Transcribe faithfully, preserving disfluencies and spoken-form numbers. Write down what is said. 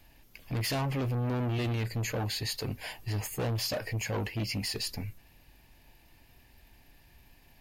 An example of a non-linear control system is a thermostat-controlled heating system.